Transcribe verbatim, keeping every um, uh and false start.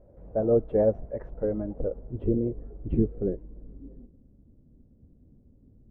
fellow jazz experimenter Jimmy Giuffre.